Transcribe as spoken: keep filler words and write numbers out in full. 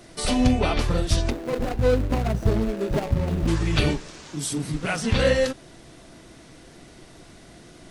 Sua prancha quebrou o coração e no Japão brilhou o surf brasileiro.